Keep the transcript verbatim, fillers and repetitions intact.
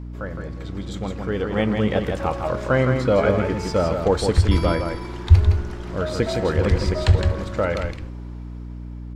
frame it, because we just want to create it randomly at the top of our frame. So I think it's uh, four sixty by, or six forty, I think it's six forty. Let's try it.